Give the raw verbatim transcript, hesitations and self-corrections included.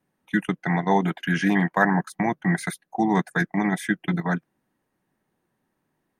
jututama loodud režiimi paremaks muutumisest kuluvad vaid mõnusjutude välp.